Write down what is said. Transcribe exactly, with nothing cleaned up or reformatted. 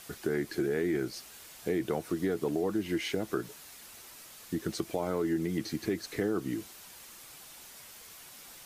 birthday today is, hey, don't forget, the Lord is your shepherd. He can supply all your needs. He takes care of you.